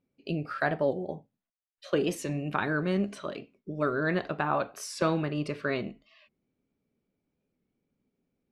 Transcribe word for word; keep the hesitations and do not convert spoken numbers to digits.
incredible place and environment to like learn about so many different